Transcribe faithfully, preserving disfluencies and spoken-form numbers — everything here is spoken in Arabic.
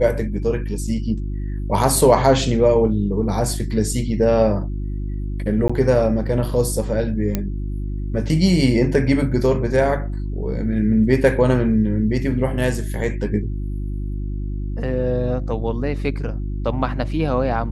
بعت الجيتار الكلاسيكي وحاسه وحشني بقى، وال- والعزف الكلاسيكي ده كان له كده مكانة خاصة في قلبي يعني. ما تيجي انت تجيب الجيتار بتاعك ومن من بيتك وانا من من بيتي، ونروح نعزف في حتة كده. آه طب والله فكرة. طب ما احنا فيها اهو يا عم.